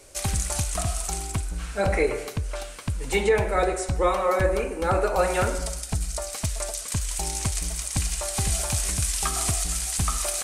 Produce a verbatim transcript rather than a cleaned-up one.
Okay, the ginger and garlic's brown already. Now the onion.